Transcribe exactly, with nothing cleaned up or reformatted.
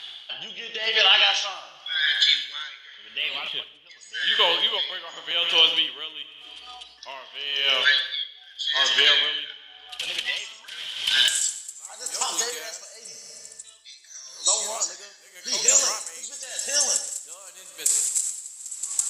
You get David, I got Sean. Dave, why the fuck you go? You gonna bring Arvell towards me, really? Arvell, Arvell, really? Nigga, Dave. I just talk David ass for eighty. Don't run, nigga. He healing. This bitch ass healing. Done this bitch.